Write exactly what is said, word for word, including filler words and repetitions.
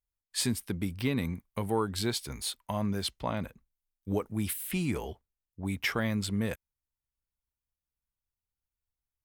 since the beginning of our existence on this planet. What we feel, we transmit.